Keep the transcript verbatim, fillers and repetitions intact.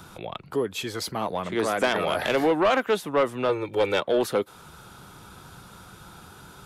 one. Good, she's a smart one. She I'm goes glad that one. And we're right across the road from another one that also